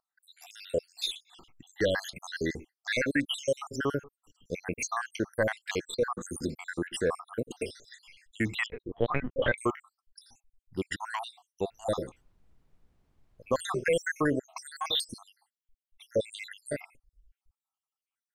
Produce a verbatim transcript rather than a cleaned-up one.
every charger and a charger pack that charges the battery set. You get one battery, the drop will play. Another battery will cost you.